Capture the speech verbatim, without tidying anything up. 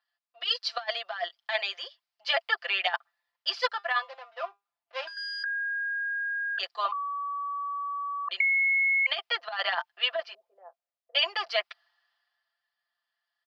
Beach volleyball అనేది జట్టు క్రీడ. ఇసుక ప్రాంగణంలో ఎక్కువ నెట్ ద్వారా విభజించిన రెండు జట్టు